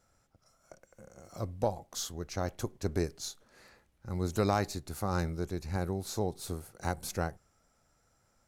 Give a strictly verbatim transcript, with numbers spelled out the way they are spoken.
a box which I took to bits and was delighted to find that it had all sorts of abstract